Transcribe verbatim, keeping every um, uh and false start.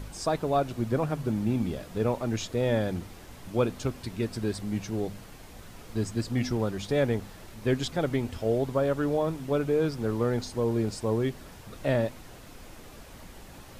psychologically, they don't have the meme yet. They don't understand what it took to get to this mutual, this this mutual understanding. They're just kind of being told by everyone what it is, and they're learning slowly and slowly. And